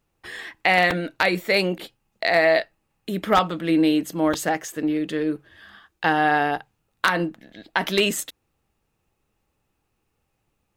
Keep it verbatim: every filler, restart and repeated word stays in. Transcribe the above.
Um, I think uh, he probably needs more sex than you do. Uh, and at least